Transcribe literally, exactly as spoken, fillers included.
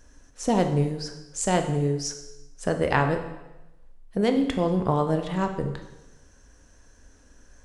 "Sad news, sad news," said the abbot, and then he told him all that had happened.